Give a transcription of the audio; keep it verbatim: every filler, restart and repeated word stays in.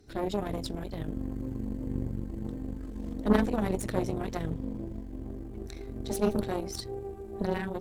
Close your eyelids and right down. And now that your eyelids are closing right down, just leave them closed and allow